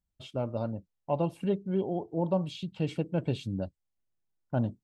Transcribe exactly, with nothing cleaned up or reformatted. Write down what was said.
maçlarda hani adam sürekli bir, o, oradan bir şey keşfetme peşinde. Hani